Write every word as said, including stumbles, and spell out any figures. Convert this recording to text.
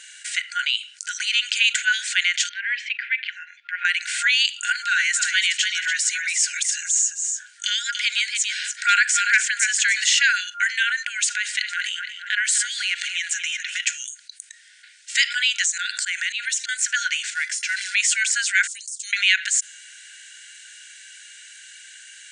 FitMoney, the leading K twelve financial literacy curriculum, providing free, unbiased financial literacy resources. All opinions, products, and references during the show are not endorsed by FitMoney and are solely opinions of the individual. FitMoney does not claim any responsibility for external resources referenced during the episode.